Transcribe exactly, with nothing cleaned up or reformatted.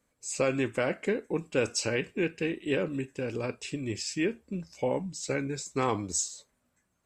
Seine Werke unterzeichnete er mit der latinisierten Form seines Namens.